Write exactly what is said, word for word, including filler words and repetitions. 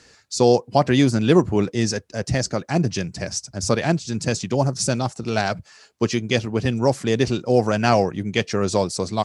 So what they're using in Liverpool is a, a test called antigen test. And so the antigen test, you don't have to send off to the lab, but you can get it within roughly a little over an hour. You can get your results. So it's